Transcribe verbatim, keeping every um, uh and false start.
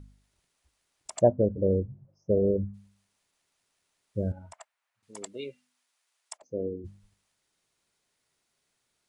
Definitely. So yeah, we live. So